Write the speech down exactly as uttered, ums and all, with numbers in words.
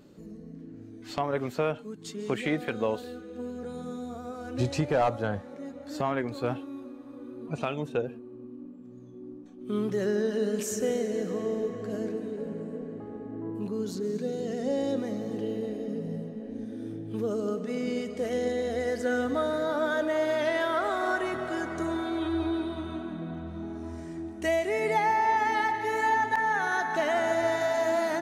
अस्सलाम वालेकुम सर, खुर्शीद फिरदौस। जी ठीक है, आप जाएं। अस्सलाम वालेकुम सर। अस्सलाम वालेकुम सर। दिल से होकर गुजरे मेरे वो बीते ज़माने, और एक तुम तेरी